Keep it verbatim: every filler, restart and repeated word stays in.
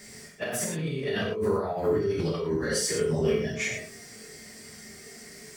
That's going to be an overall really low risk of malignancy.